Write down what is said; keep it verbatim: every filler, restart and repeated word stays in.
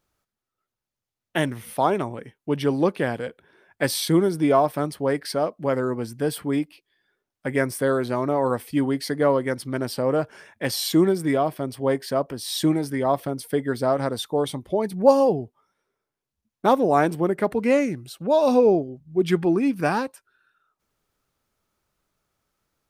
And finally, would you look at it, as soon as the offense wakes up, whether it was this week against Arizona or a few weeks ago against Minnesota, as soon as the offense wakes up, as soon as the offense figures out how to score some points, whoa, now the Lions win a couple games. Whoa, would you believe that?